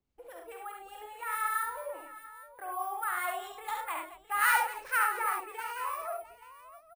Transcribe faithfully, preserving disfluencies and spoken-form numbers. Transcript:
ถึงเพียงวันนี้หรือยังรู้ไหมเรื่องนั้นกลายเป็นข่าวใหญ่ไปแล้ว